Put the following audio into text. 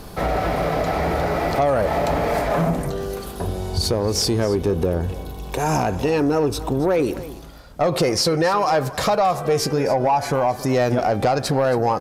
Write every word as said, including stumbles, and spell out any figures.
All right. So let's see how we did there. God damn, that looks great. Okay, so now I've cut off basically a washer off the end. Yep. I've got it to where I want.